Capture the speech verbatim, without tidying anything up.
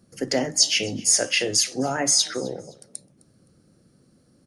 for dance tunes such as Rye Straw.